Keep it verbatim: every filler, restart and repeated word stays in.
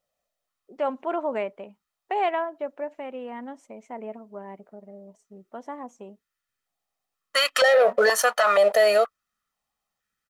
Son puros juguetes. Pero yo prefería, no sé, salir a jugar y correr así, cosas así. Sí, claro, por eso también te digo